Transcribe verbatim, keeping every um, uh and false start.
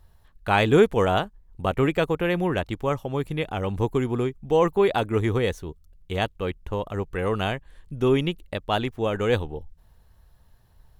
কাইলৈৰ পৰা বাতৰি কাকতেৰে মোৰ ৰাতিপুৱাৰ সময়খিনি আৰম্ভ কৰিবলৈ বৰকৈ আগ্ৰহী হৈ আছো। এয়া তথ্য আৰু প্ৰেৰণাৰ দৈনিক এপালি পোৱাৰ দৰে হ'ব।